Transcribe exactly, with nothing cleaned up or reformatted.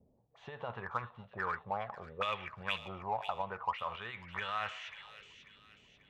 C'est un téléphone qui théoriquement va vous tenir deux jours avant d'être rechargé grâce